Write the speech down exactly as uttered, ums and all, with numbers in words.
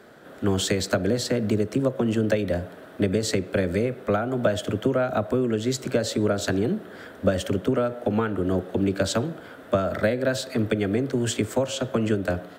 No se estabelece Diretiva Conjunta I D A, nebe se prevê plano para estrutura apoio logística segurança nian, para estrutura comando no comunicação, para regras empenhamento de força conjunta.